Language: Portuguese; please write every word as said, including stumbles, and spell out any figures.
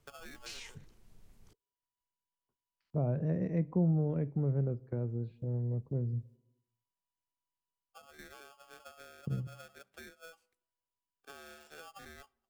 Pá, é, é como, é como a venda de casas, é uma coisa.